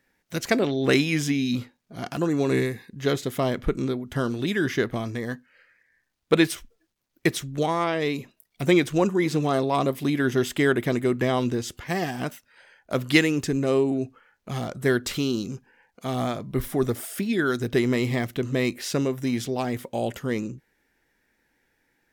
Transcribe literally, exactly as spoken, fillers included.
That's kind of lazy. I don't even want to justify it putting the term leadership on there, but it's it's why I think it's one reason why a lot of leaders are scared to kind of go down this path of getting to know uh, their team uh, before the fear that they may have to make some of these life-altering